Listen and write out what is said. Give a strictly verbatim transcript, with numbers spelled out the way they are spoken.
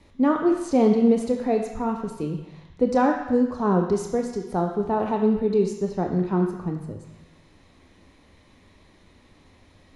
Notwithstanding Mister Craig's prophecy, the dark blue cloud dispersed itself without having produced the threatened consequences.